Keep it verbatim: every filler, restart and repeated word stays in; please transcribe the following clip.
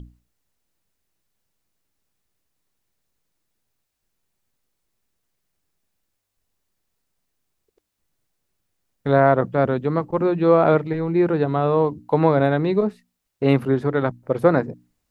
Claro, claro. Yo me acuerdo yo haber leído un libro llamado Cómo ganar amigos e influir sobre las personas.